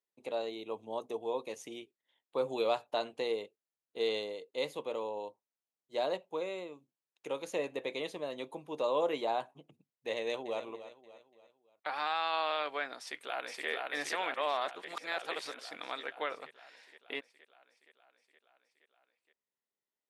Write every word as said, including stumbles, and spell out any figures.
y los modos de juego que sí, pues jugué bastante eh, eso, pero ya después creo que se, desde pequeño se me dañó el computador y ya dejé de jugarlo. Ah, bueno, sí, claro, es sí, que claro, en ese sí, momento claro, ah, tú claro, sí, claro, si no mal recuerdo. Sí, claro, sí, claro, sí, claro.